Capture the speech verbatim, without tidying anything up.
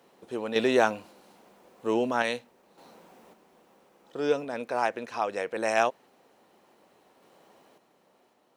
เพียงวันนี้หรือยังรู้ไหมเรื่องนั้นกลายเป็นข่าวใหญ่ไปแล้ว